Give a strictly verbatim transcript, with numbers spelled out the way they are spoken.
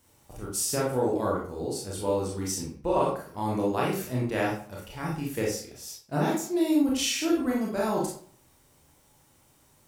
authored several articles, as well as a recent book, on the life and death of Kathy Fiscus. Now that's a name which should ring a bell.